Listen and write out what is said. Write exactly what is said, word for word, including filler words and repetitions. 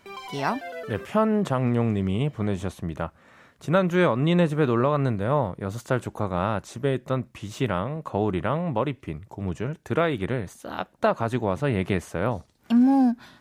볼게요. 네, 편장용님이 보내주셨습니다. 지난주에 언니네 집에 놀러 갔는데요. 여섯 살 조카가 집에 있던 빗이랑 거울이랑 머리핀, 고무줄, 드라이기를 싹 다 가지고 와서 얘기했어요. 이모,